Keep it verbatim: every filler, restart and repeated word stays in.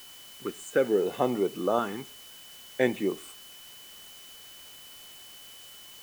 with several hundred lines, and you'll